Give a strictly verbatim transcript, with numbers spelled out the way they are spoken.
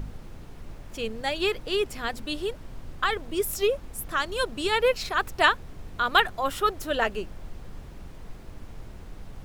চেন্নাইয়ের এই ঝাঁঝবিহীন আর বিশ্রী স্থানীয় বিয়ারের স্বাদটা আমার অসহ্য লাগে।